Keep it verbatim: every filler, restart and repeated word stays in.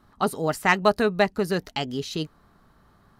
Az országba többek között egészség